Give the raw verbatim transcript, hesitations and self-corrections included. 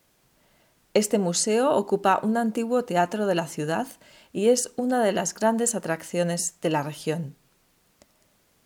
Este museo ocupa un antiguo teatro de la ciudad y es una de las grandes atracciones de la región.